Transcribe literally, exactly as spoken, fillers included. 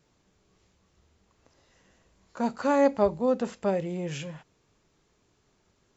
какая погода в париже